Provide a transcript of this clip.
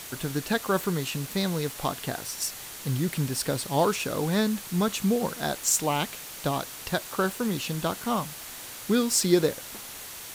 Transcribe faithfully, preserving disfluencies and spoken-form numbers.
part of the Tech Reformation family of podcasts, and you can discuss our show and much more at slack dot tech reformation dot com. We'll see you there.